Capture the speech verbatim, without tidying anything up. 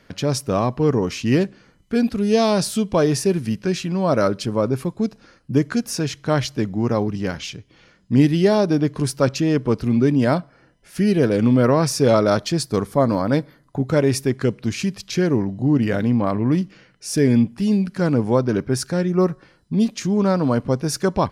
această apă roșie, pentru ea supa e servită și nu are altceva de făcut decât să-și caște gura uriașe. Miriade de crustacee pătrund în ea, firele numeroase ale acestor fanoane, cu care este căptușit cerul gurii animalului, se întind ca năvoadele pescarilor, niciuna nu mai poate scăpa.